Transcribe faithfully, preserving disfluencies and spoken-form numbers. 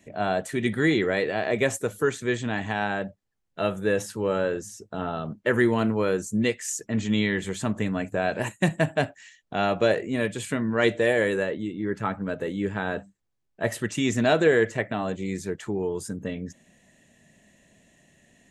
uh, to a degree, right? I, I guess the first vision I had of this was um, everyone was Knicks engineers or something like that. uh, but, you know, just from right there that you, you were talking about that you had expertise in other technologies or tools and things.